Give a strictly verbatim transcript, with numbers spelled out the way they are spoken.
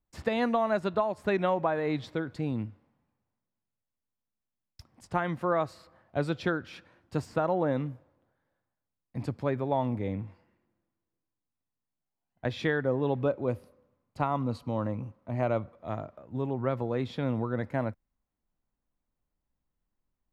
stand on as adults, they know by age thirteen. It's time for us as a church to settle in and to play the long game. I shared a little bit with Tom this morning. I had a, a little revelation, and we're going to kind of